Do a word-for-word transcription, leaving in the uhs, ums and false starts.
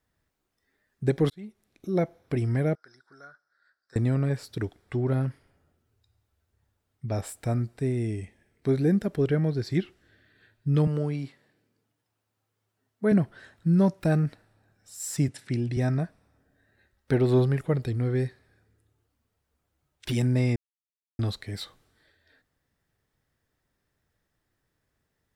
De por sí, la primera película tenía una estructura bastante, pues lenta podríamos decir, no muy, bueno, no tan Sitfieldiana, pero dos mil cuarenta y nueve tiene menos que eso.